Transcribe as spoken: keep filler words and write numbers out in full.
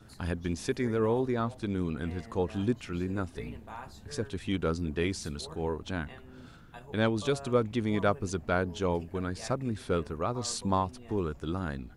I had been sitting there all the afternoon and had caught literally nothing, except a few dozen dace and a score of jack. And I was just about giving it up as a bad job when I suddenly felt a rather smart pull at the line.